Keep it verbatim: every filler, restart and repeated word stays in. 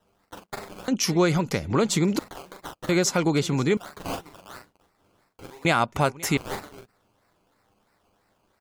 주거의 형태, 물론 지금도 여기 살고 계신 분들이 아파트